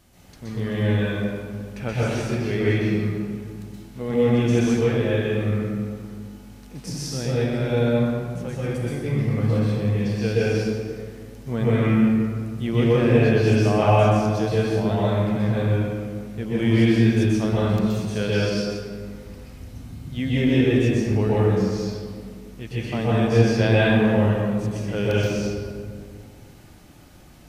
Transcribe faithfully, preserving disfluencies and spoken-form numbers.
when you're in a tough situation, but when you just look at it, and it's just like, uh, it's like, like the thinking question. It's just when, when you look at it as just thoughts, it's just one kind of, it loses its punch. It's just, you give it its importance. If you find this that important, it's because